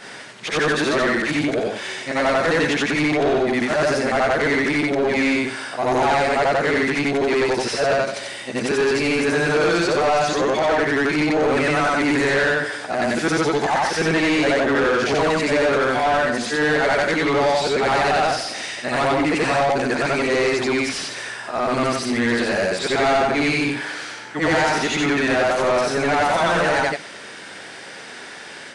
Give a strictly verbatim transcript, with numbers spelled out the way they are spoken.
churches are your people. And I pray that your people will be present, and I pray your people will be alive, and I pray your people will be able to step into the teams. And then those of us who are part of your people who may not be there in physical proximity, like we were joined together in heart and spirit, I pray you will also guide us and how we can help in the coming days, weeks, uh, months, and years ahead. So God, we, we ask that you do that for us. And then I finally